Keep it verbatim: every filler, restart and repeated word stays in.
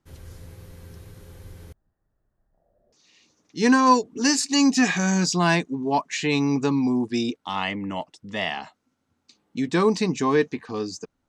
You know, listening to her's like watching the movie I'm Not There. You don't enjoy it because the